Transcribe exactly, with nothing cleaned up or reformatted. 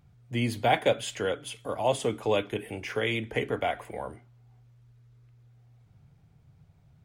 These backup strips are also collected in trade paperback form.